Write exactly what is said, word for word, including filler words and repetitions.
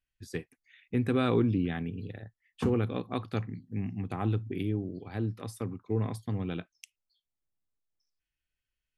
بالذات. أنت بقى قُل لي يعني شغلك أ أكتر م متعلق بإيه، وهل اتأثّر بالكورونا أصلًا والّا لأ؟